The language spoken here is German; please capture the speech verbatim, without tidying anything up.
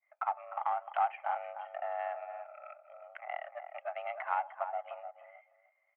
kommen aus Deutschland, ähm, äh, sitzen überwiegend in Karlsruhe, Berlin.